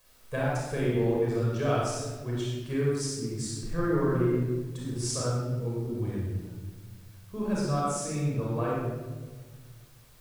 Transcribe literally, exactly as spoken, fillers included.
That fable is unjust, which gives the superiority to the son of the wind. Who has not seen the light